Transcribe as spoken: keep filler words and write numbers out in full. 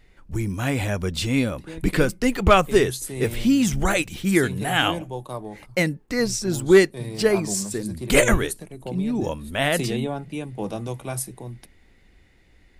we might have a gem. Because think about this. If he's right here now, and this is with Jason Garrett, can you imagine?